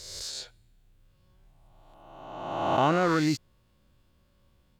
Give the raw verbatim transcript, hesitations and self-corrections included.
Honorary